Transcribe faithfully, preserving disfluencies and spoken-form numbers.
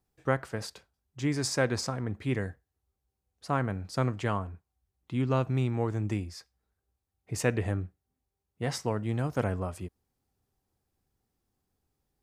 At breakfast, Jesus said to Simon Peter, "Simon, son of John, do you love me more than these?" He said to him, "Yes, Lord, you know that I love you."